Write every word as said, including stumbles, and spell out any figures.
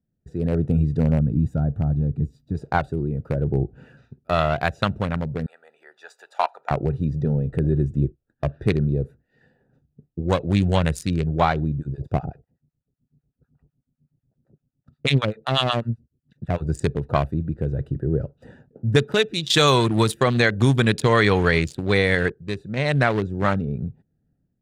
and everything he's doing on the East Side Project. It's just absolutely incredible. Uh, at some point, I'm going to bring him in here just to talk about what he's doing, because it is the epitome of what we want to see and why we do this pod. Anyway, um, that was a sip of coffee because I keep it real. The clip he showed was from their gubernatorial race, where this man that was running